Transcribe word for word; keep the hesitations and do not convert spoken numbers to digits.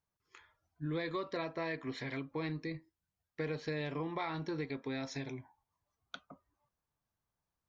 Luego trata de cruzar el puente, pero se derrumba antes de que pueda hacerlo.